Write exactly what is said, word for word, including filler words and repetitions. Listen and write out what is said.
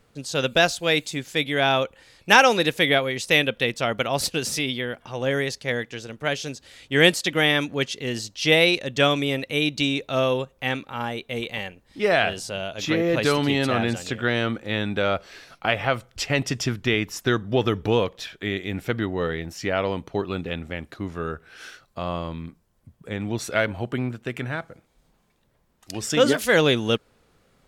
And so the best way to figure out, not only to figure out what your stand-up dates are, but also to see your hilarious characters and impressions, your Instagram, which is J Adomian, A D O M I A N. Yeah, is, uh, a J great place Adomian to keep tabs on Instagram, on and uh, I have tentative dates. They're well, they're booked in February in Seattle and Portland and Vancouver, um, and we'll. I'm hoping that they can happen. We'll see. Those yep. are fairly liberal.